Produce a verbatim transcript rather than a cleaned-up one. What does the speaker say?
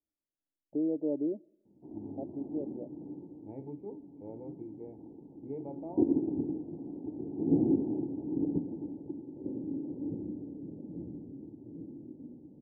ठीक है, तो अभी आप पूछिए क्या? नहीं पूछूं? चलो ठीक है, ये बताओ